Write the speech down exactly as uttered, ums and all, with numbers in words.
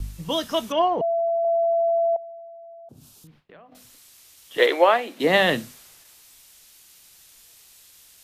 Bullet Club Gold. Jay White, yeah.